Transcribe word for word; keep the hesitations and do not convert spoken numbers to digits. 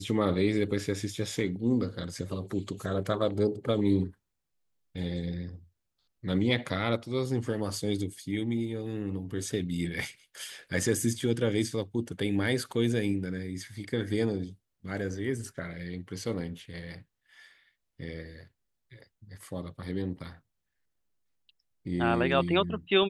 assiste uma vez e depois você assiste a segunda, cara, você fala, puta, o cara tava dando pra mim, na minha cara, todas as informações do filme e eu não, não percebi, velho. Aí você assiste outra vez e fala, puta, tem mais coisa ainda, né? E você fica vendo várias vezes, cara, é impressionante. É, é foda pra arrebentar. Ah, legal. Tem outro E. filme